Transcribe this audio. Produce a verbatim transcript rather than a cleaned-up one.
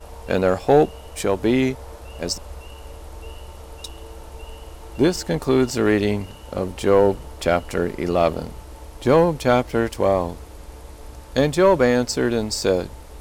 and their hope shall be as. This concludes the reading of Job chapter eleven. Job chapter twelve. And Job answered and said,